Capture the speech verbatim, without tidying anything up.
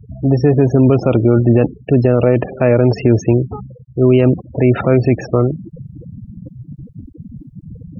This is a simple circuit to generate currents using U M three five six one.